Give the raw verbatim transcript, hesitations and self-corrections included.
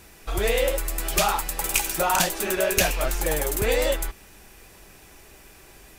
Whip, drop, slide to the left. I said whip.